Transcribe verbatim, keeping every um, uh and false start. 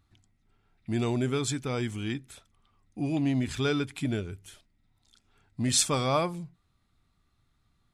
מן האוניברסיטה העברית וממכללת כנרת. מספריו